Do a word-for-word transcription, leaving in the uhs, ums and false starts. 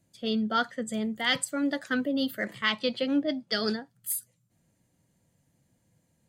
obtain boxes and bags from the company for packaging the donuts.